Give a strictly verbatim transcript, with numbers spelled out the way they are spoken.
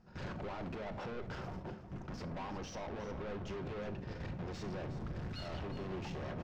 wide gap hook. It's a Bomber saltwater braid jig head. This is a uh, Houdini shad.